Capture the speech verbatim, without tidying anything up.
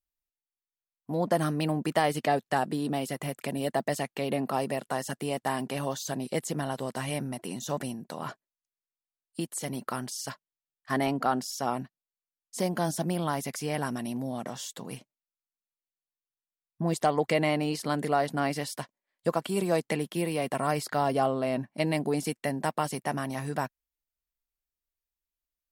Muutenhan minun pitäisi käyttää viimeiset hetkeni etäpesäkkeiden kaivertaessa tietään kehossani etsimällä tuota hemmetin sovintoa. Itseni kanssa, hänen kanssaan, sen kanssa millaiseksi elämäni muodostui. Muistan lukeneeni islantilaisnaisesta, joka kirjoitteli kirjeitä raiskaajalleen ennen kuin sitten tapasi tämän ja hyvä.